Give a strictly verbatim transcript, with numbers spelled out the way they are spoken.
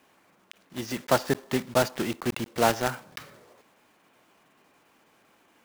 Is it faster to take bus to Equity Plaza?